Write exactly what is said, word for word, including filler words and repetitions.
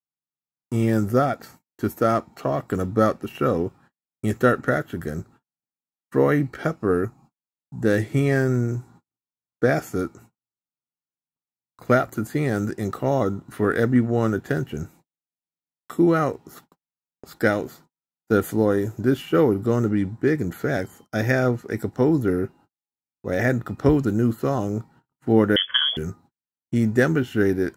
and Zot to stop talking about the show and start patching. Troy Pepper, the hand Bassett, clapped his hands and called for everyone's attention. Cool out, Scouts, said Floyd. This show is going to be big. In fact, I have a composer, or I had composed a new song for the. He demonstrated